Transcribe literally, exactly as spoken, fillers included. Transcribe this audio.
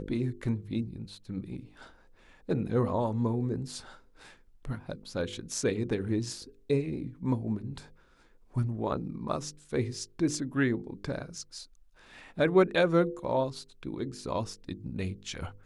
be a convenience to me, and there are moments, perhaps I should say there is a moment, when one must face disagreeable tasks, at whatever cost to exhausted nature.